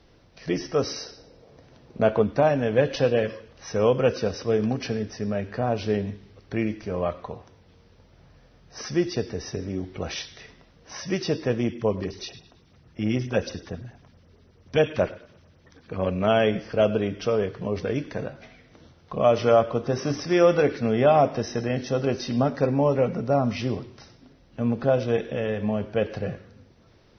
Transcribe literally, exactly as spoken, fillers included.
Hristos nakon tajne večere se obraća svojim učenicima i kaže im otprilike ovako: svi ćete se vi uplašiti, svi ćete vi pobjeći i izdaćete me. Petar, kao najhrabriji čovjek možda ikada, kaže: ako te se svi odreknu, ja te se neću odreći, makar mora da dam život. I mu kaže: e, moj Petre,